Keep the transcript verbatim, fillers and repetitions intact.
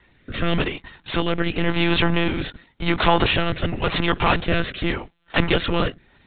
comedy, celebrity interviews, or news. You call the shots on what's in your podcast queue. And guess what?